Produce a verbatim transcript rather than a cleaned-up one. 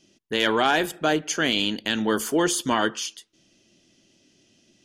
They arrived by train and were force-marched